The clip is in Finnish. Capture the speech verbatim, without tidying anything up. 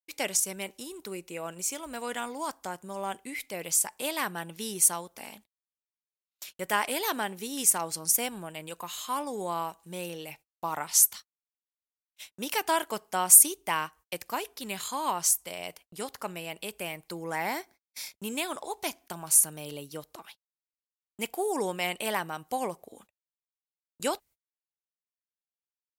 yhteydessä ja meidän intuitioon, niin silloin me voidaan luottaa, että me ollaan yhteydessä elämän viisauteen. Ja tämä elämän viisaus on semmoinen, joka haluaa meille parasta. Mikä tarkoittaa sitä, että kaikki ne haasteet, jotka meidän eteen tulee, niin ne on opettamassa meille jotain. Ne kuuluu meidän elämän polkuun. Jot-